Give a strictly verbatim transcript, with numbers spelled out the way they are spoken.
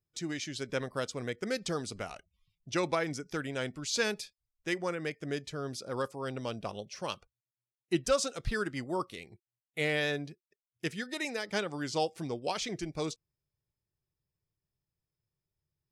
two issues that Democrats want to make the midterms about. Joe Biden's at thirty-nine percent. They want to make the midterms a referendum on Donald Trump. It doesn't appear to be working. And if you're getting that kind of a result from the Washington Post,